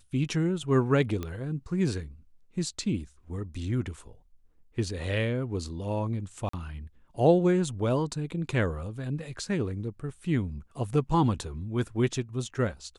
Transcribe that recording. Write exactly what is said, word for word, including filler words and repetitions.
features were regular and pleasing. His teeth were beautiful. His hair was long and fine, always well taken care of and exhaling the perfume of the pomatum with which it was dressed.